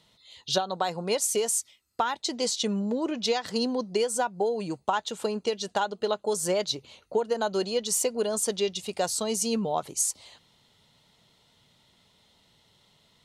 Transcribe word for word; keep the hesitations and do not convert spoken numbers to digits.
Já no bairro Mercês, parte deste muro de arrimo desabou e o pátio foi interditado pela COSED, Coordenadoria de Segurança de Edificações e Imóveis.